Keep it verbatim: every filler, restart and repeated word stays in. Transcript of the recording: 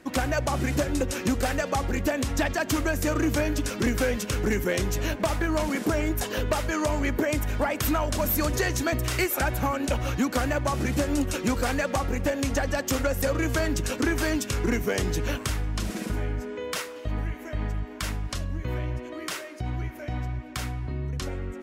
You can never pretend, you can never pretend. Jaja children say revenge, revenge, revenge. Babylon repaint, Babylon repaint. Right now, cause your judgment is at hand. You can never pretend, you can never pretend. Jaja children say revenge, revenge, revenge.